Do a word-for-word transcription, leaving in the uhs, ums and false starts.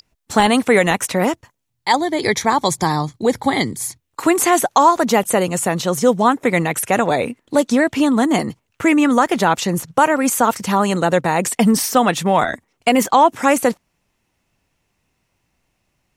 Planning for your next trip? Elevate your travel style with Quince. Quince has all the jet-setting essentials you'll want for your next getaway, like European linen, premium luggage options, buttery soft Italian leather bags, and so much more. And is all priced at